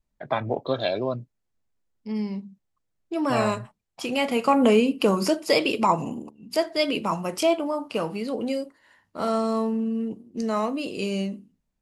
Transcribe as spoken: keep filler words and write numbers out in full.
toàn bộ cơ thể luôn. Ừ. Nhưng mà Ờ, chị nghe thấy con đấy kiểu rất dễ bị bỏng, rất dễ bị bỏng và chết đúng không? Kiểu ví dụ như ờ, nó bị